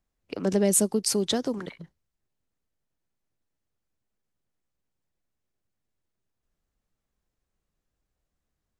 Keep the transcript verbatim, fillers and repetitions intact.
मतलब ऐसा कुछ सोचा तुमने?